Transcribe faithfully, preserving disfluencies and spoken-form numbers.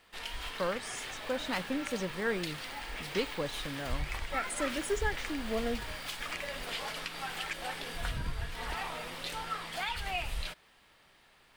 first question. I think this is a very big question, though. Yeah, so this is actually one of...